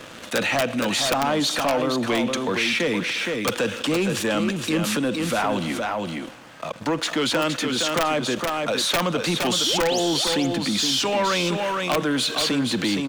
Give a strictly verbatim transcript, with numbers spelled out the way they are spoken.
that had no size, color, weight, or shape, but that gave them infinite value. Uh, Brooks goes on to describe that uh, some of the people's souls seem to be soaring, others seem to be